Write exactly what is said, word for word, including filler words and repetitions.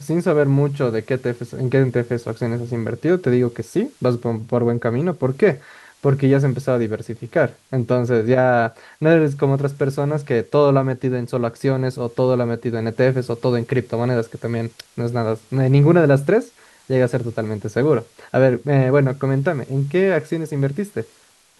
Sin saber mucho de qué E T Fs, en qué E T Fs o acciones has invertido, te digo que sí, vas por, por buen camino. ¿Por qué? Porque ya has empezado a diversificar. Entonces ya no eres como otras personas que todo lo ha metido en solo acciones o todo lo ha metido en E T Fs o todo en criptomonedas, que también no es nada, no- ninguna de las tres llega a ser totalmente seguro. A ver, eh, bueno, coméntame, ¿en qué acciones invertiste?